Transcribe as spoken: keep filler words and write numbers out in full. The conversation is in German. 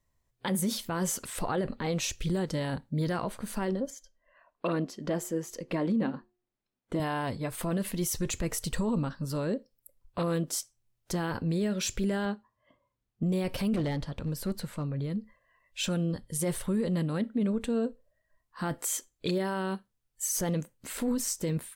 An sich war es vor allem ein Spieler, der mir da aufgefallen ist. Und das ist Galina, der ja vorne für die Switchbacks die Tore machen soll. Und da mehrere Spieler näher kennengelernt hat, um es so zu formulieren. Schon sehr früh in der neunten Minute hat er seinem Fuß, dem